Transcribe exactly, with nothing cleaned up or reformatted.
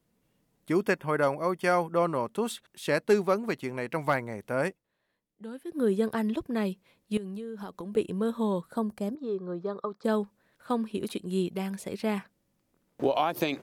Chủ tịch Hội đồng Âu Châu Donald Tusk sẽ tư vấn về chuyện này trong vài ngày tới. Đối với người dân Anh lúc này, dường như họ cũng bị mơ hồ không kém gì người dân Âu Châu, không hiểu chuyện gì đang xảy ra. Well, I think